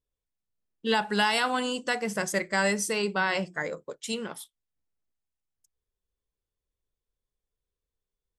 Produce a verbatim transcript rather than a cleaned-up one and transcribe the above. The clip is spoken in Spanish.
La playa bonita que está cerca de Ceiba es Cayos Cochinos.